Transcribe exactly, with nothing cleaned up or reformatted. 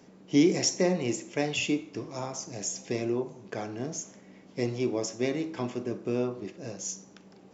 He extended his friendship to us as fellow gunners and he was very comfortable with us